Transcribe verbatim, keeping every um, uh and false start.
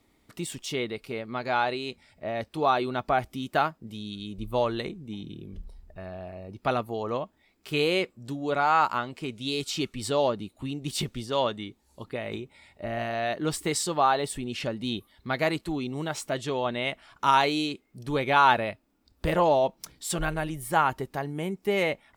ti succede che magari eh, tu hai una partita di, di volley, di, eh, di pallavolo, che dura anche dieci episodi, quindici episodi, ok? Eh, lo stesso vale su Initial D. Magari tu in una stagione hai due gare, però sono analizzate talmente